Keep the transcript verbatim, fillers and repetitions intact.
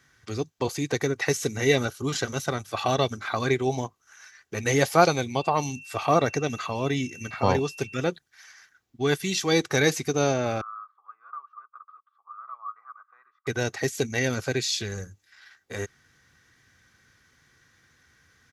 بيضات بسيطة كده تحس إن هي مفروشة مثلًا في حارة من حواري روما، لإن هي فعلًا المطعم في حارة كده من حواري من حواري آه. وسط البلد، وفي شوية كراسي كده صغيرة وشوية ترابيزات صغيرة وعليها مفارش كده تحس إن هي مفارش آآ